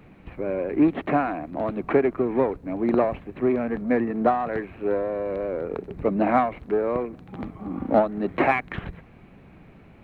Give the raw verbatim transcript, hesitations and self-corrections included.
Uh, each time on the critical vote. Now, we lost the three hundred million dollars uh, from the House bill on the tax